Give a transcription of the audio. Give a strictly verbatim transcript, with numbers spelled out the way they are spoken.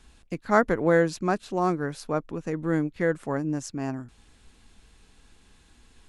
A carpet wears much longer swept with a broom cared for in this manner.